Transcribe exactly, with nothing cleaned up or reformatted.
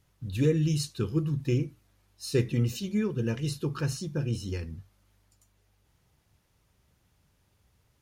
Duelliste redouté, c'est une figure de l'aristocratie parisienne.